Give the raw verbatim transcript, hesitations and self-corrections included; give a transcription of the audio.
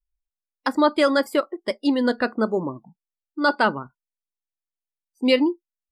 а смотрел на все это именно как на бумагу, на товар. Смирни